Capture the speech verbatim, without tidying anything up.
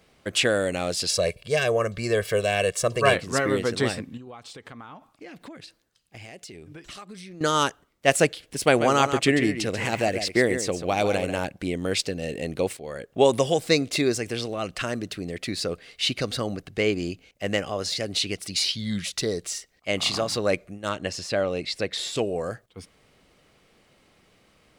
mature, and I was just like, yeah, I want to be there for that. It's something right, I can experience right, right, but in Jason, life. You watched it come out? Yeah, of course. I had to. But how could you not? That's like that's my, my one, one opportunity, opportunity to, to have, have that experience. experience. So, so why, why would I not be immersed in it and go for it? Well, the whole thing too is like there's a lot of time between there too. So she comes home with the baby, and then all of a sudden she gets these huge tits, and she's oh. also like not necessarily she's like sore. Just